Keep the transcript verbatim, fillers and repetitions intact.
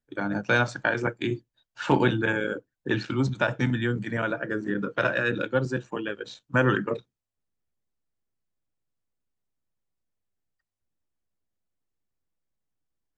يعني هتلاقي نفسك عايز لك ايه فوق ال- الفلوس بتاع اتنين مليون جنيه ولا حاجه زياده. فلا يعني الايجار زي الفل يا باشا، ماله الايجار.